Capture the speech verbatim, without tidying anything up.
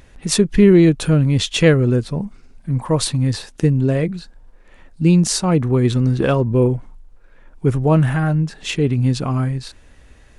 His superior, turning his chair a little and crossing his thin legs, leaned sideways on his elbow, with one hand shading his eyes.